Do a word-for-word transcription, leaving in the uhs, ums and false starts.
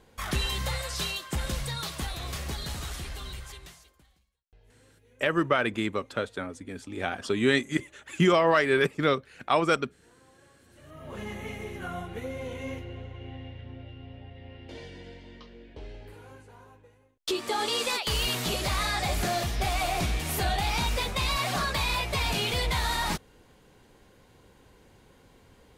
Everybody gave up touchdowns against Lehigh, so you ain't you, you all right? You know, I was at the.